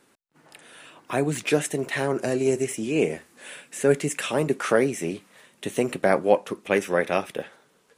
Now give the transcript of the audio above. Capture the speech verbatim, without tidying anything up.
I was just in town earlier this year, so it is kinda crazy to think about what took place right after.